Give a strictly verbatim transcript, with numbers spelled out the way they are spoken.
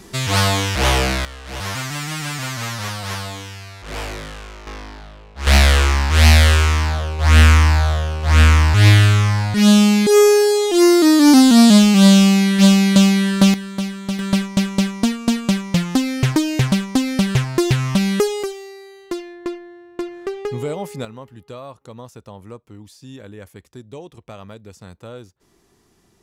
Nous verrons finalement plus tard comment cette enveloppe peut aussi aller affecter d'autres paramètres de synthèse